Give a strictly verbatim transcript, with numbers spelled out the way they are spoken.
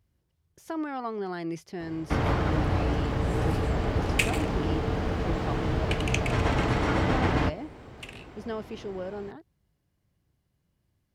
somewhere along the line this turns from a... There's no official word on that?